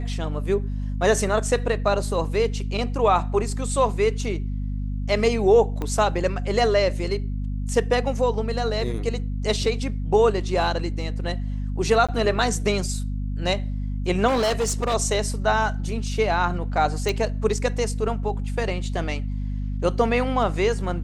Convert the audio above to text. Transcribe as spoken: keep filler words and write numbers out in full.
que chama, viu? Mas assim, na hora que você prepara o sorvete, entra o ar. Por isso que o sorvete é meio oco, sabe? Ele é, ele é leve, ele... Você pega um volume, ele é leve, Sim. porque ele é cheio de bolha de ar ali dentro, né? O gelato, ele é mais denso, né? Ele não leva esse processo da, de encher ar, no caso. Eu sei que é, por isso que a textura é um pouco diferente também. Eu tomei uma vez, mano,